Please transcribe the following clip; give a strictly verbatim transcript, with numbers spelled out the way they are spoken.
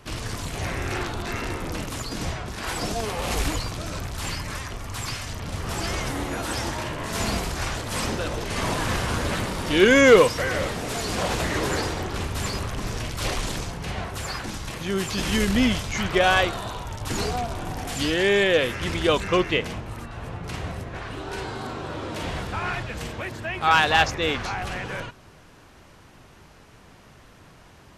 Yeah! You, it's just you and me, tree guy. Yeah, give me your cookie. Alright, last stage.